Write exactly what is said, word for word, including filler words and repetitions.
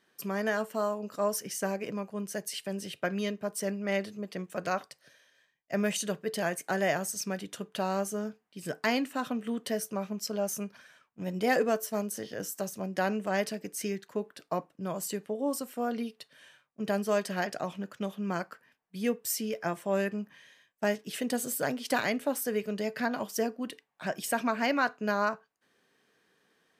Aus meiner Erfahrung raus, ich sage immer grundsätzlich, wenn sich bei mir 'n Patient meldet mit dem Verdacht, er möchte doch bitte als allererstes mal die Tryptase, diese einfachen Bluttest machen zu lassen. Und wenn der über zwanzig ist, dass man dann weiter gezielt guckt, ob 'ne Osteoporose vorliegt. Und dann sollte halt auch 'ne Knochenmarkbiopsie erfolgen, weil ich finde, das ist eigentlich der einfachste Weg und der kann auch sehr gut, ha ich sage mal, heimatnah